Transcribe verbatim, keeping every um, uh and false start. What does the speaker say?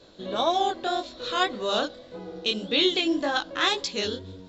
lot of hard work in building the anthill